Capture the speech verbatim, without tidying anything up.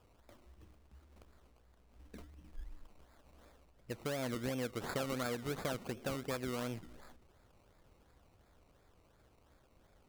If we're on again with the seven, I wish I could thank everyone